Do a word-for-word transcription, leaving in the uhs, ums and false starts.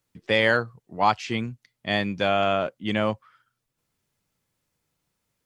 there watching, and uh, you know,